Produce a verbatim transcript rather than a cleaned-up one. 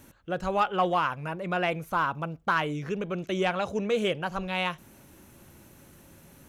แล้วถ้าว่าระหว่างนั้นไอ้แมลงสาบมันไต่ขึ้นไปบนเตียงแล้วคุณไม่เห็นนะทำไงอะ